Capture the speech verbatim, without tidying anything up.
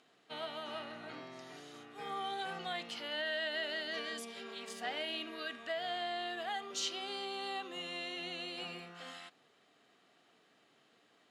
All my cares he fain would bear and cheer me.